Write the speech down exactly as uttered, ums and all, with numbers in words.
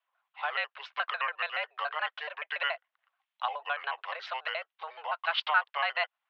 ಹಳೆ ಪುಸ್ತಕಗಳ ಮೇಲೆ ಗಗನ ಕೇರ್ಬಿಟ್ಟಿದೆ. ಅವುಗಳನ್ನ ಭರಿಸೋದೇ ತುಂಬಾ ಕಷ್ಟ ಆಗ್ತಾ ಇದೆ.